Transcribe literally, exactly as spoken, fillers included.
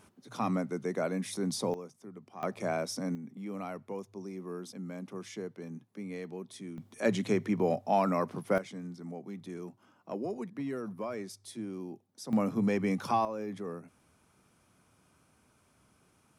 comment that they got interested in Sola through the podcast, and you and I are both believers in mentorship and being able to educate people on our professions and what we do. Uh, what would be your advice to someone who may be in college or